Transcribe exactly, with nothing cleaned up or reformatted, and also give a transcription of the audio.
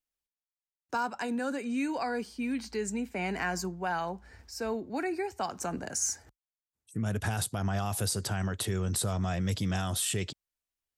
Bob, I know that you are a huge Disney fan as well. So what are your thoughts on this? You might have passed by my office a time or two and saw my Mickey Mouse shaking